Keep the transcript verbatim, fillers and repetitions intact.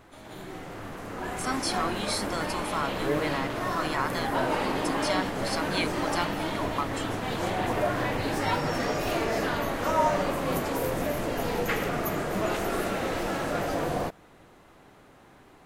桑乔医师的做法对未来葡萄牙的人口增加和商业扩张很有帮助。